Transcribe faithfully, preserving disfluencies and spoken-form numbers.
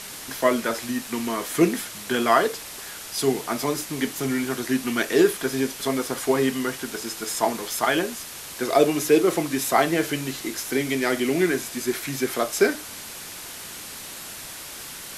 Fall das Lied Nummer fünf, Delight. So, ansonsten gibt es natürlich noch das Lied Nummer elf, das ich jetzt besonders hervorheben möchte, das ist das Sound of Silence. Das Album selber vom Design her finde ich extrem genial gelungen, es ist diese fiese Fratze.